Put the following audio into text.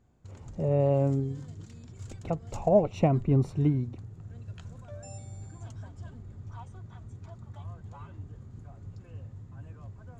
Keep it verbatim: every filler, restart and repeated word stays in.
Eh, vi kan ta Champions League.